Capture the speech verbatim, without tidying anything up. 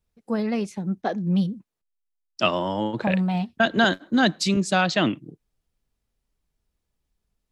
归类成本命。哦 ，OK， 那那那金沙像